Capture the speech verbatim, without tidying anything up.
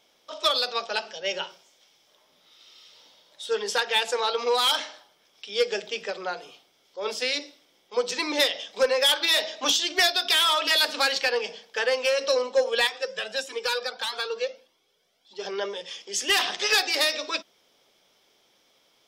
तो अल्लाह तबारक तआला करेगा। सूरह निसा की आयत से मालूम हुआ कि ये गलती करना नहीं। कौन सी? मुजरिम है, गुनहगार भी है, मुशरिक भी है, तो क्या औलिया अल्लाह सिफारिश करेंगे? करेंगे तो उनको विलायत के दर्जे से निकाल कर कहां डालोगे? जहन्नम में। इसलिए हकीकत यह है कि कोई